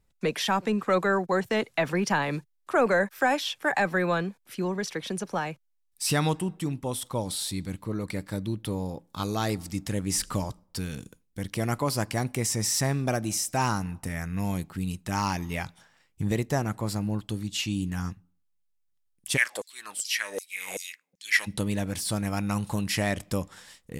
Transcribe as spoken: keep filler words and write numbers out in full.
make shopping Kroger worth it every time. Kroger, fresh for everyone. Fuel restrictions apply. Siamo tutti un po' scossi per quello che è accaduto al live di Travis Scott, perché è una cosa che, anche se sembra distante a noi qui in Italia, in verità è una cosa molto vicina. Certo, qui non succede che duecentomila persone vanno a un concerto, eh,